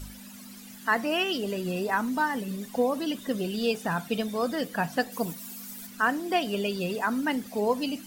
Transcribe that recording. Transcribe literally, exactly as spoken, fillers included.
அதே இலையை அம்பாளின் கோவிலுக்கு வெளியே சாப்பிடும்போது கசக்கும். அந்த இலையை அம்மன் கோவிலுக்கு